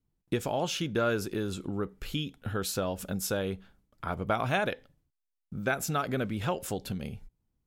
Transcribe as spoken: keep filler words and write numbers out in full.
if all she does is repeat herself and say, I've about had it, that's not going to be helpful to me.